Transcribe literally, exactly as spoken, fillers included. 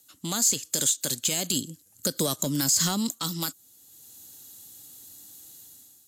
masih terus terjadi. Ketua Komnas H A M Ahmad